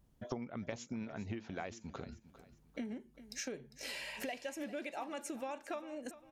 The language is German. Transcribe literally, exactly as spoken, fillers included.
Zeitpunkt am besten an Hilfe leisten können. Mhm. Schön. Vielleicht lassen wir Birgit auch mal zu Wort kommen.